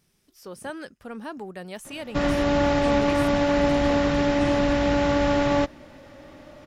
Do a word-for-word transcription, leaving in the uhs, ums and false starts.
Så sen på de här borden, jag ser inga